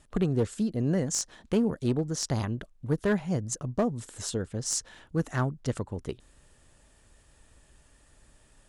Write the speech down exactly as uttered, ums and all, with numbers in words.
Putting their feet in this, they were able to stand with their heads above the surface without difficulty.